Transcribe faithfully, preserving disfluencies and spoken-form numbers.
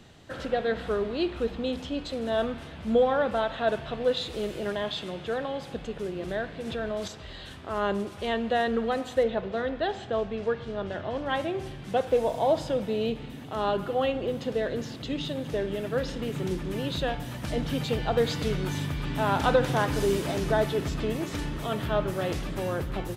Together for a week with me teaching them more about how to publish in international journals, particularly American journals. Um, and then once they have learned this, they'll be working on their own writing, but they will also be uh, going into their institutions, their universities in Indonesia, and teaching other students, uh, other faculty and graduate students on how to write for public